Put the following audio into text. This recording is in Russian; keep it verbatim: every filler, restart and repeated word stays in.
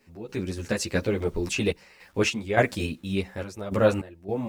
боты, в результате которой мы получили очень яркий и разнообразный альбом,